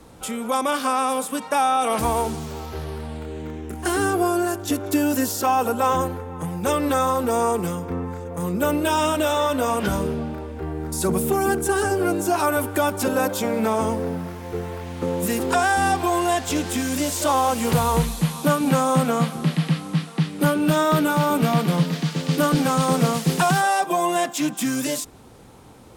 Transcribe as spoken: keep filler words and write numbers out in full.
You are my house without a home. I won't let you do this all alone. Oh no, no, no, no. Oh no, no, no, no, no. So before our time runs out, I've got to let you know that I won't let you do this on your own. No, no, no. No, no, no, no, no. No, no, no. I won't let you do this.